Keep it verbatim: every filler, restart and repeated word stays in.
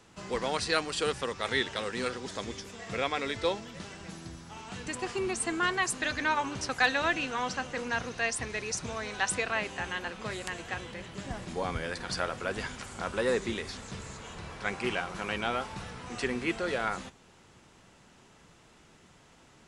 Pues vamos a ir al Museo del Ferrocarril, que a los niños les gusta mucho. ¿Verdad, Manolito? Este fin de semana espero que no haga mucho calor y vamos a hacer una ruta de senderismo en la Sierra de Tana, en Alcoy, en Alicante. Buah, me voy a descansar a la playa, a la playa de Piles. Tranquila, o sea, no hay nada. Un chiringuito y a